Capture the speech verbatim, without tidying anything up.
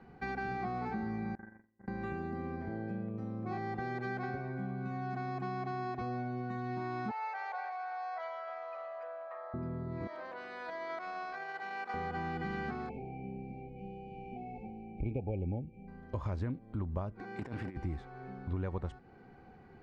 Πριν τον πόλεμο, ο Χαζέμ Λουμπάτ ήταν φοιτητής, δουλεύοντας